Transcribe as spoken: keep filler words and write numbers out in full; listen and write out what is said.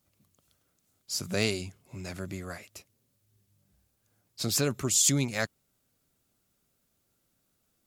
So they will never be right. So instead of pursuing